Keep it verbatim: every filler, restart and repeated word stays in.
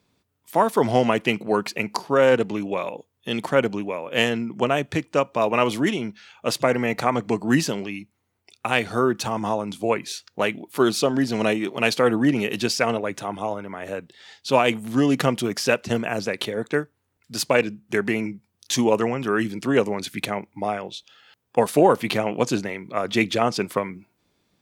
Far From Home, I think, works incredibly well. Incredibly well. And when I picked up, uh, when I was reading a Spider-Man comic book recently, I heard Tom Holland's voice. Like, for some reason, when I when I started reading it, it just sounded like Tom Holland in my head. So I really come to accept him as that character, despite there being two other ones, or even three other ones if you count Miles. Or four if you count, what's his name? Uh, Jake Johnson from